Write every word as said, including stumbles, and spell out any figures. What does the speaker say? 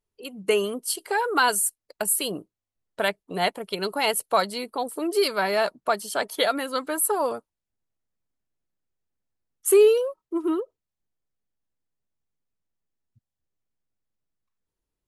idêntica, mas assim, pra, né, para quem não conhece, pode confundir, vai, pode achar que é a mesma pessoa. Sim, uhum.